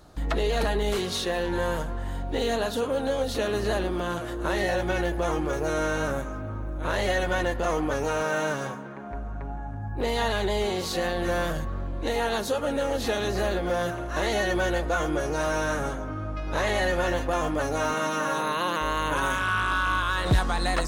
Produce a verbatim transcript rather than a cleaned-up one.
Niyala ni shelna, niyala sobuno shel zalma. Ayel manek bamanga, ayel manek bamanga. Niyala ni shelna, niyala sobuno shel zalma. Ayel manek bamanga, ayel manek bamanga. Never let it